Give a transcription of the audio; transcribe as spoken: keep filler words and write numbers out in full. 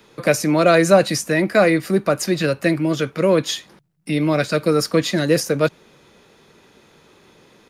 kad si mora izaći iz tenka i flipat switch da tank može proći i moraš tako da skoči na ljestve baš